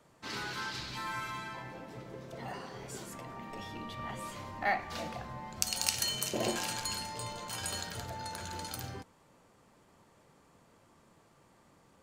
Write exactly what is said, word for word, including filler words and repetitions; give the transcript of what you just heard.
This is gonna make a huge mess. All right, there we go.